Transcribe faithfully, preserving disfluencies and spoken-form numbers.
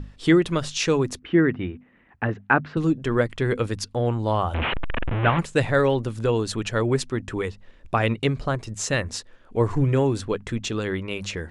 Here it must show its purity as absolute director of its own laws, not the herald of those which are whispered to it by an implanted sense or who knows what tutelary nature.